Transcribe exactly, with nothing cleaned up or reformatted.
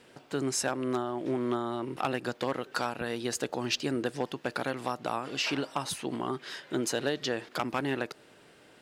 Înseamnă un alegător care este conștient de votul pe care îl va da și îl asumă, înțelege campania electorală